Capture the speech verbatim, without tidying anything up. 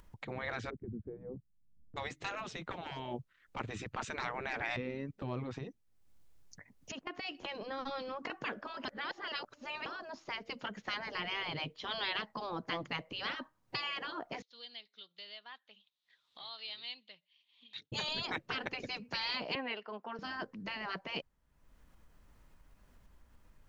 qué muy gracioso que sucedió. ¿Tuviste algo así como participas en algún evento o algo así? Fíjate que no, nunca, par- como que tal vez a la U C M, no sé si porque estaba en el área de derecho, no era como tan creativa, pero estuve en el club de debate, obviamente. Y participé en el concurso de debate